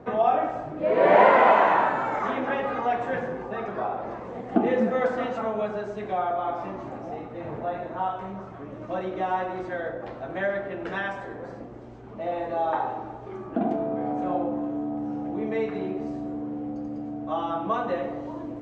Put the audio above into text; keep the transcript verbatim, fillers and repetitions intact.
Waters? Yeah! He invented electricity, think about it. His first instrument was a cigar box instrument. Same thing with Lightning Hopkins, Buddy Guy. These are American masters. And uh, so we made these on Monday.